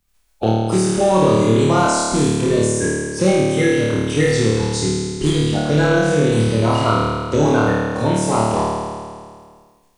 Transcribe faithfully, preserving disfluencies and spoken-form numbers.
オックスフォードユニバーシティプレスせんきゅうひゃくきゅうじゅうはち ピーひゃくななじゅうに テラハンドーナルコンサート